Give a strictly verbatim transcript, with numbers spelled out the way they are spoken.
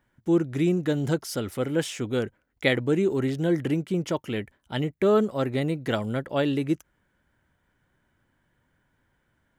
Dhampur green गंधक सल्फरलess sugar, Cadbury original drinking chocolate आनी turn organic groundnut oil लेगीत काडून